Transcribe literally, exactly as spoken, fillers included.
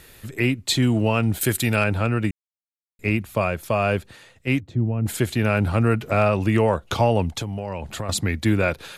eight two one, five nine zero zero, eight five five, eight two one, five nine zero zero. Uh, Lior, call him tomorrow. Trust me, do that.